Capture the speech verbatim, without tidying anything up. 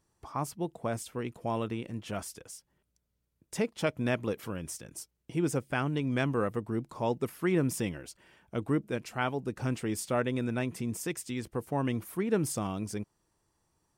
possible quest for equality and justice. Take Chuck Neblett, for instance. He was a founding member of a group called the Freedom Singers, a group that traveled the country starting in the nineteen sixties performing freedom songs and